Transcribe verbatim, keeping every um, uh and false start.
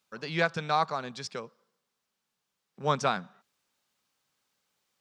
that you have to knock on and just go one time.